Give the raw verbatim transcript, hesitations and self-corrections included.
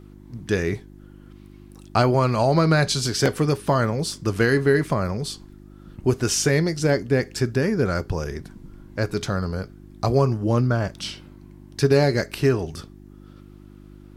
day. I won all my matches except for the finals, the very, very finals, with the same exact deck today that I played at the tournament. I won one match. Today I got killed.